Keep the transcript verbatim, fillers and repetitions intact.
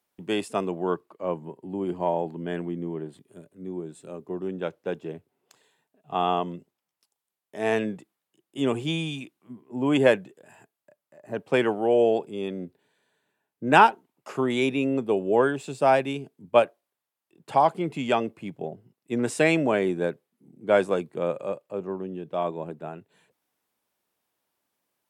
based on the work of Louis Hall, the man we knew as uh, knew as uh, Gorunjak Daje. Um, and you know, he Louis had had played a role in not creating the warrior society, but talking to young people in the same way that guys like uh, uh, Gorunjak Dago had done.